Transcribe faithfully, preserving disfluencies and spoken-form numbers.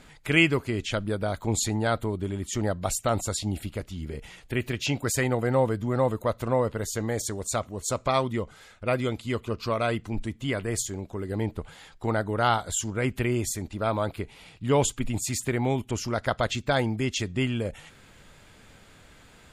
credo che ci abbia da consegnato delle lezioni abbastanza significative. tre tre cinque sei nove nove due nove quattro nove per sms, whatsapp, whatsapp audio, radio anch'io chiocciola rai punto it. Adesso in un collegamento con Agorà su Rai tre sentivamo anche gli ospiti insistere molto sulla capacità invece del